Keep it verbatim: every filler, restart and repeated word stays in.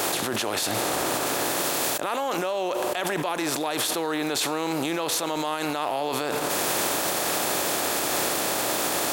It's rejoicing. And I don't know everybody's life story in this room. You know some of mine, not all of it.